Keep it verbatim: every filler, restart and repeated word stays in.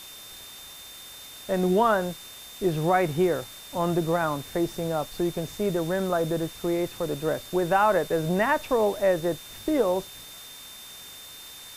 and one is right here on the ground facing up, so you can see the rim light that it creates for the dress. Without it, as natural as it feels,